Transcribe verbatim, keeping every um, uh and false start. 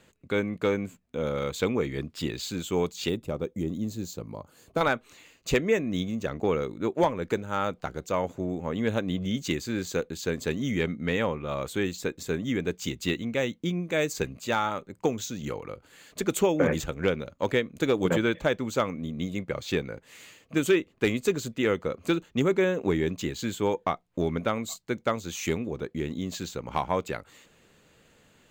跟跟呃审委员解释说协调的原因是什么。当然前面你已经讲过了，忘了跟他打个招呼，因为他你理解是审审审议员没有了，所以审审议员的姐姐应该应该沈家共识有了，这个错误你承认了 ，OK， 这个我觉得态度上你你已经表现了，所以等于这个是第二个，就是你会跟委员解释说啊，我们当时当时选我的原因是什么，好好讲。